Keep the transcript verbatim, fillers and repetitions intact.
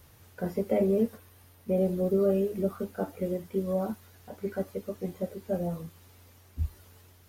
Kazetariek beren buruei logika prebentiboa aplikatzeko pentsatuta dago.